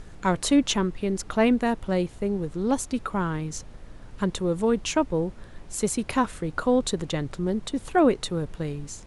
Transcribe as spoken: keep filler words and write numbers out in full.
Our two champions claimed their plaything with lusty cries, and to avoid trouble, Sissy Caffrey called to the gentleman to throw it to her, please.